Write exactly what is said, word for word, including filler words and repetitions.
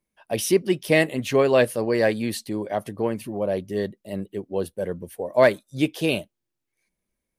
I simply can't enjoy life the way I used to after going through what I did, and it was better before. All right, you can't.